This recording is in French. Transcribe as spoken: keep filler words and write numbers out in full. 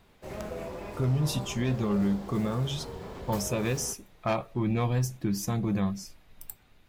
Commune située dans le Comminges, en Savès, à au nord-est de Saint-Gaudens.